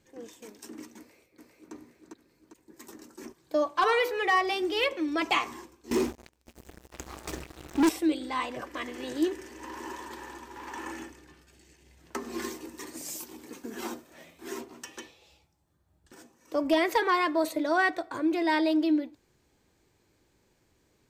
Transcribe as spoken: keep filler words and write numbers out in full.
तो अब हम इसमें डालेंगे मटर। बिस्मिल्लाहिर्रहमानिर्रहीम। तो गैस हमारा बहुत स्लो है तो हम जला लेंगे मिर्च।